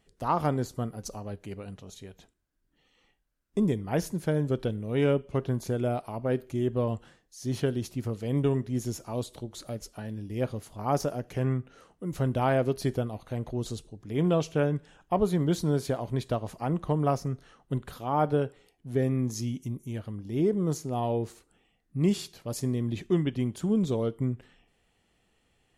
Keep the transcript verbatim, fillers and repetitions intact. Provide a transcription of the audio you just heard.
Daran ist man als Arbeitgeber interessiert. In den meisten Fällen wird der neue potenzielle Arbeitgeber sicherlich die Verwendung dieses Ausdrucks als eine leere Phrase erkennen und von daher wird sie dann auch kein großes Problem darstellen, aber Sie müssen es ja auch nicht darauf ankommen lassen und gerade wenn Sie in Ihrem Lebenslauf nicht, was Sie nämlich unbedingt tun sollten,